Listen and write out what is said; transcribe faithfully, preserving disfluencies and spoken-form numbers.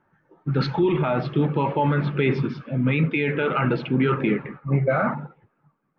The school has two performance spaces, a main theatre and a studio theatre.